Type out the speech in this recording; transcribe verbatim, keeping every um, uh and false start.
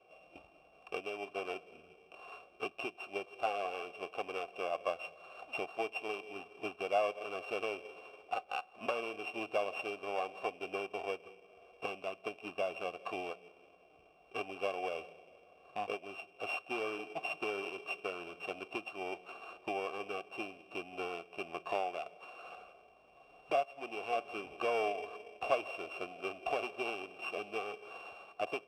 and they were going to, the kids with power irons were coming after our bus. So fortunately, we, we got out, and I said, hey, I, I, my name is Lou D'Alessandro, I'm from the neighborhood, and I think you guys ought to cool it. And we got away. It was a scary, scary experience, and the kids who, who are on that team can, uh, can recall that. That's when you had to go places and, and play games, and uh, I think